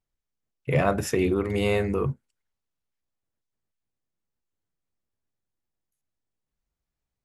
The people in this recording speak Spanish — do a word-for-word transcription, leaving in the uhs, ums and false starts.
Qué ganas de seguir durmiendo.